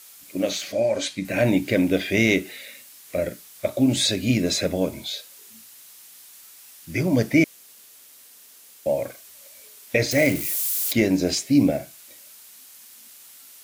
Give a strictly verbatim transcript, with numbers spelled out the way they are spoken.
un esforç titànic que hem de fer per aconseguir de ser bons. Déu mateix és ell qui ens estima